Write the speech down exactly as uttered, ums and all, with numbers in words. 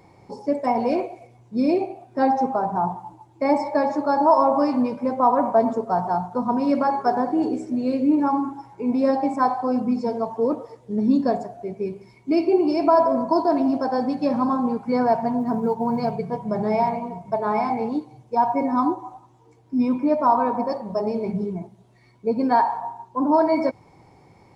उससे पहले ये कर चुका था, टेस्ट कर चुका था और वो एक न्यूक्लियर पावर बन चुका था। तो हमें ये बात पता थी, इसलिए भी हम इंडिया के साथ कोई भी जंग अफोर्ड नहीं कर सकते थे। लेकिन ये बात उनको तो नहीं पता थी कि हम हम न्यूक्लियर वेपन हम लोगों ने अभी तक बनाया नहीं बनाया नहीं या फिर हम न्यूक्लियर पावर अभी तक बने नहीं हैं। लेकिन उन्होंने जब